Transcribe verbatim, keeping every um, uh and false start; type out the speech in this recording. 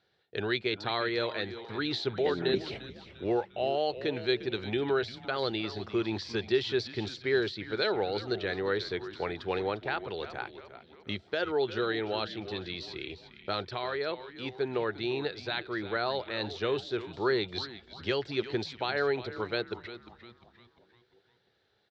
Enrique Tarrio and three subordinates were all convicted of numerous felonies, including seditious conspiracy for their roles in the January sixth, twenty twenty-one Capitol attack. The federal jury in Washington, D C found Tarrio, Ethan Nordine, Zachary Rell, and Joseph Briggs guilty of conspiring to prevent the